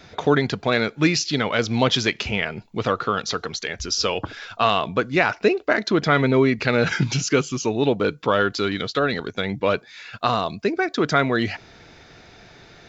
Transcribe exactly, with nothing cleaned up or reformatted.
according to plan, at least, you know, as much as it can with our current circumstances. So, um, but yeah, think back to a time, I know we kind of discussed this a little bit prior to, you know, starting everything, but um, think back to a time where you